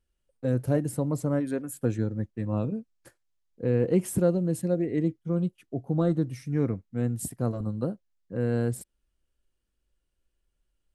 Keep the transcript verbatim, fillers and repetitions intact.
E, Taylı savunma sanayi üzerine staj görmekteyim abi. E, ekstrada mesela bir elektronik okumayı da düşünüyorum mühendislik alanında. E,